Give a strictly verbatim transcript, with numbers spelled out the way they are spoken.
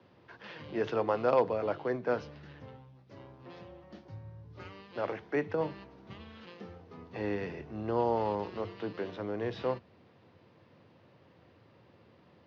Y de se lo mandado pagar las cuentas. La respeto. Eh, no, no estoy pensando en eso.